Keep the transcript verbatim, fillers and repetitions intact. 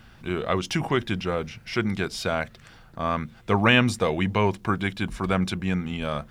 I was too quick to judge. Shouldn't get sacked. Um, the Rams, though, we both predicted for them to be in the uh,